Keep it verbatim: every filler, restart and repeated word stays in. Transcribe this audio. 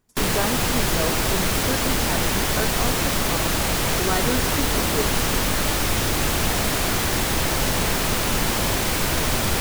Design can result in certain patterns are also called glider sequences.